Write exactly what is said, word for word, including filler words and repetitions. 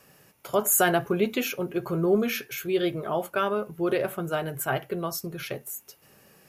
Trotz seiner politisch und ökonomisch schwierigen Aufgabe wurde er von seinen Zeitgenossen geschätzt.